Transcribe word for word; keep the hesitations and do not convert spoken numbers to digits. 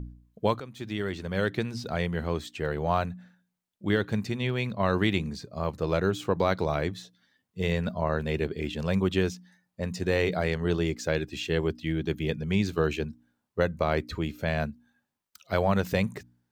Welcome to the Eurasian Americans. I am your host, Jerry Won. We are continuing our readings of the Letters for Black Lives in our native Asian languages. And today I am really excited to share with you the Vietnamese version read by Thuy Phan. I want to thank